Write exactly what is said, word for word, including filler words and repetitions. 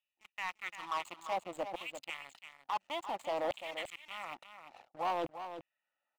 Factors in my success as a business owner. While